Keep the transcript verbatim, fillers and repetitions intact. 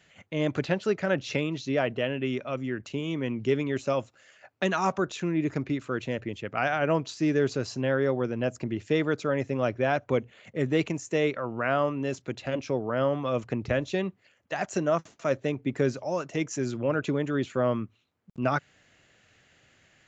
and potentially kind of change the identity of your team and giving yourself an opportunity to compete for a championship. I, I don't see there's a scenario where the Nets can be favorites or anything like that, but if they can stay around this potential realm of contention, that's enough, I think, because all it takes is one or two injuries from not